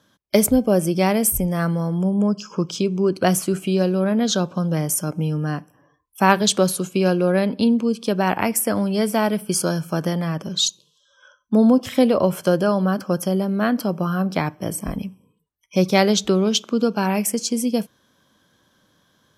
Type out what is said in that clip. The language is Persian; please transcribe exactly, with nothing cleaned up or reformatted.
اسم بازیگر سینما مومو کوکی بود و سوفیا لورن ژاپن به حساب می اومد. فرقش با سوفیا لورن این بود که برعکس اون یه ذره فیس و افاده نداشت. موموک خیلی افتاده اومد هتل من تا با هم گپ بزنیم. هیکلش درشت بود و برعکس چیزی که